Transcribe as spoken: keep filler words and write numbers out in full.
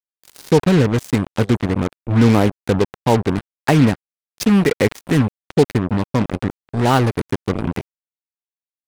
ꯁꯣꯛꯍꯜꯂꯕꯁꯤꯡ ꯑꯗꯨꯒꯤꯗꯃꯛ ꯅꯨꯡꯉꯥꯏꯇꯕ ꯐꯥꯎꯗꯅ ꯑꯩꯅ ꯆꯤꯡꯗ ꯑꯦꯛꯁꯤꯗꯦꯟꯠ ꯊꯣꯛꯈꯤꯕ ꯃꯐꯝ ꯑꯗꯨ ꯂꯥꯜꯂꯒ ꯆꯠꯄ ꯉꯝꯗꯦ꯫